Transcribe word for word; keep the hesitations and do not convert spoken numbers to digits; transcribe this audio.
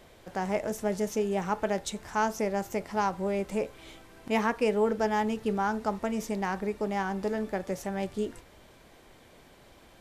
जाता है। उस वजह से यहाँ पर अच्छे खासे रास्ते खराब हुए थे। यहाँ के रोड बनाने की मांग कंपनी से नागरिकों ने आंदोलन करते समय की।